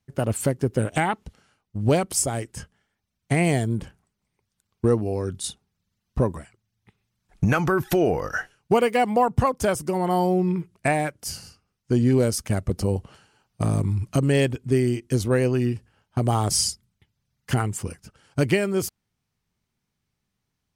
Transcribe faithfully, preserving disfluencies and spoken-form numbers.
that affected their app, website, and rewards program. Number four. Well, they got more protests going on at the U S Capitol um, amid the Israeli-Hamas conflict. Again, this